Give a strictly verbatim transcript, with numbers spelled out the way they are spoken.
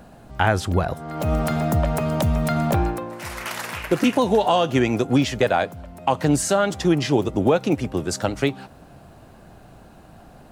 as well. The people who are arguing that we should get out are concerned to ensure that the working people of this country